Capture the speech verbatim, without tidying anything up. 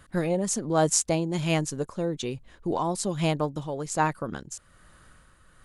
Her innocent blood stained the hands of the clergy, who also handled the holy sacraments.